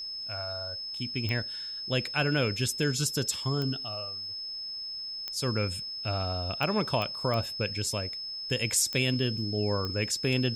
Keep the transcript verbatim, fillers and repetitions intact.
uh, keeping hair. Like, I don't know, just there's just a ton of sort of, uh, I don't want to call it cruff, but just like the expanded lore, the expanded